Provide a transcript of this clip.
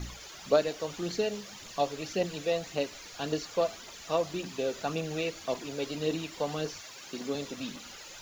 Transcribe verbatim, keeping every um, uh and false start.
but the confluence of recent events had underscored how big the coming wave of imaginary commerce is going to be.